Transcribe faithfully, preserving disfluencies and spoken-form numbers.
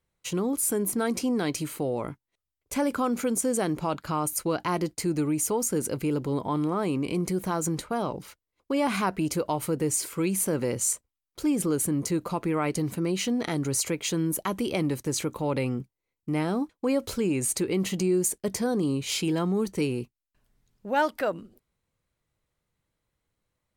Since nineteen ninety-four. Teleconferences and podcasts were added to the resources available online in two thousand twelve. We are happy to offer this free service. Please listen to copyright information and restrictions at the end of this recording. Now, we are pleased to introduce Attorney Sheila Murthy. Welcome.